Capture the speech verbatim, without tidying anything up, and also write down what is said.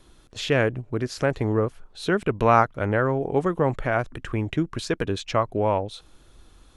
The shed, with its slanting roof, served to block a narrow, overgrown path between two precipitous chalk walls.